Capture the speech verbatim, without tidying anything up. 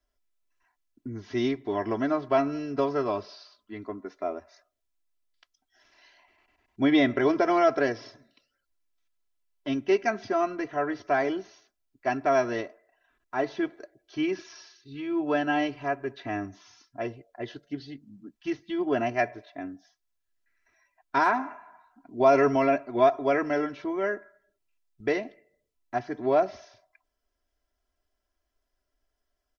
Sí, por lo menos van dos de dos bien contestadas. Muy bien, pregunta número tres. ¿En qué canción de Harry Styles canta la de I should kiss you when I had the chance? I, I should kiss you, kiss you when I had the chance. A. Watermelon, Watermelon Sugar. B. As It Was.